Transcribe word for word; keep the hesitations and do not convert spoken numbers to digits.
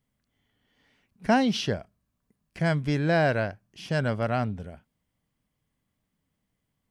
Kanske kan vi lära känna varandra.